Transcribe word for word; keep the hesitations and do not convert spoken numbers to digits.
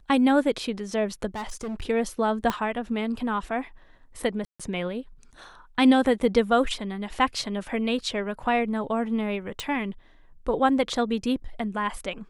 "I know that she deserves the best and purest love the heart of man can offer," said Missus Maylie. "I know that the devotion and affection of her nature require no ordinary return, but one that shall be deep and lasting.